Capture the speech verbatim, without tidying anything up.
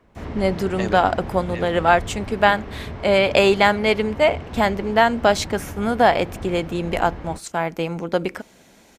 Ne Evet. durumda konuları Evet. var. Çünkü ben, eee, eylemlerimde kendimden başkasını da etkilediğim bir atmosferdeyim. Burada bir ka